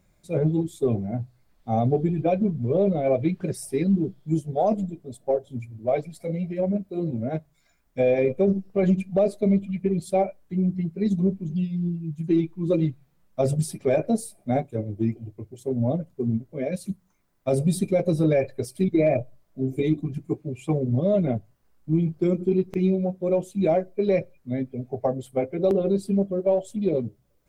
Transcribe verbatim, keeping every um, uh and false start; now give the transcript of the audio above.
essa revolução, né? A mobilidade urbana, ela vem crescendo e os modos de transportes individuais, eles também vêm aumentando, né? É, então, para a gente basicamente diferenciar, tem, tem três grupos de, de veículos ali. As bicicletas, né, que é um veículo de propulsão humana, que todo mundo conhece. As bicicletas elétricas, que ele é um veículo de propulsão humana, no entanto, ele tem um motor auxiliar elétrico, né? Então, conforme você vai pedalando, esse motor vai auxiliando.